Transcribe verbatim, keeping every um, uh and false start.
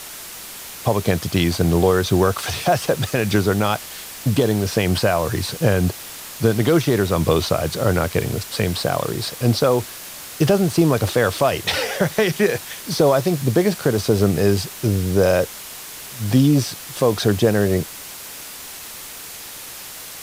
public entities and the lawyers who work for the asset managers are not getting the same salaries. And the negotiators on both sides are not getting the same salaries. And so it doesn't seem like a fair fight, right? So I think the biggest criticism is that these folks are generating